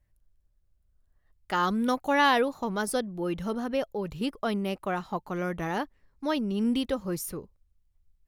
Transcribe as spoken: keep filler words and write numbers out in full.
কাম নকৰা আৰু সমাজত বৈধভাৱে অধিক অন্যায় কৰাসকলৰ দ্বাৰা মই নিন্দিত হৈছোঁ।